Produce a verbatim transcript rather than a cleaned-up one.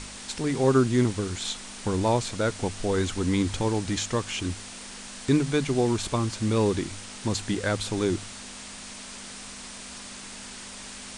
vastly ordered universe where loss of equipoise would mean total destruction, individual responsibility must be absolute.